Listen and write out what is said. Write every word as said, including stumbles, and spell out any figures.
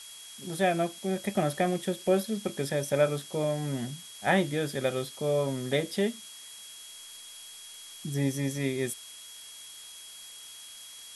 O sea, no es que conozca muchos postres porque, o sea, está el arroz con... Ay, Dios, el arroz con leche. Sí, sí, sí, es...